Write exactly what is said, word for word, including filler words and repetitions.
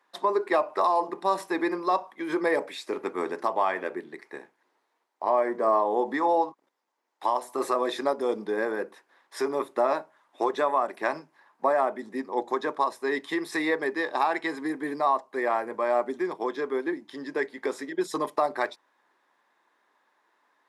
saçmalık yaptı, aldı pastayı benim lap yüzüme yapıştırdı böyle tabağıyla birlikte. Hayda, o bir o pasta savaşına döndü, evet. Sınıfta hoca varken bayağı bildiğin o koca pastayı kimse yemedi. Herkes birbirine attı yani, bayağı bildiğin hoca böyle ikinci dakikası gibi sınıftan kaçtı.